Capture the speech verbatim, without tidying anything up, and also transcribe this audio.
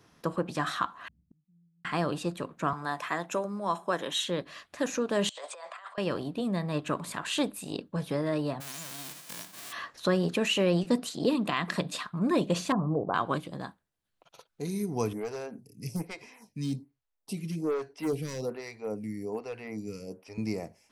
都会比较好。还有一些酒庄呢，它的周末或者是特殊的时间，它会有一定的那种小市集，我觉得也蛮有意思的。所以就是一个体验感很强的一个项目吧，我觉得。哎，我觉得你你这个这个介绍的这个旅游的这个景点，